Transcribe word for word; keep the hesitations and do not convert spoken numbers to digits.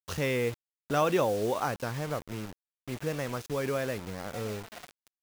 โอเคแล้วเดี๋ยวอาจจะให้แบบมีมีเพื่อนในมาช่วยด้วยอะไรอย่างเงี้ยเออ